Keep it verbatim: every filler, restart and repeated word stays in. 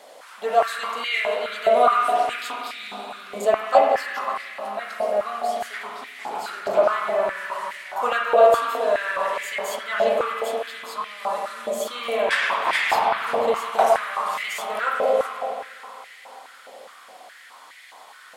de leur souhaiter euh, évidemment avec toute l'équipe qui les accompagne, parce que je crois qu'il faut mettre en avant aussi cette équipe et ce travail euh, collaboratif euh, et cette synergie collective qu'ils ont euh, initiée euh, sous le président du festival.